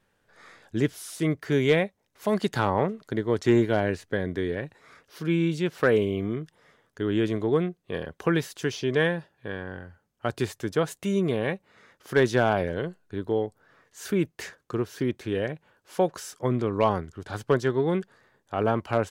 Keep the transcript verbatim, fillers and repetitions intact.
립싱크의 펑키타운, 그리고 제이 가일스 밴드의 프리즈 프레임, 그리고 이어진 곡은 예, 폴리스 출신의 예, 아티스트죠. 스팅의 프레자일, 그리고 스위트, 그룹 스위트의 Fox on the Run, 그리고 다섯 번째 곡은 알란 파스